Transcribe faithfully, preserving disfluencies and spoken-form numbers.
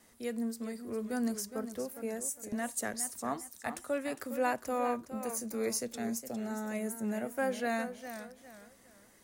Jednym z moich ulubionych sportów jest narciarstwo, aczkolwiek w lato decyduję się często na jazdę na rowerze.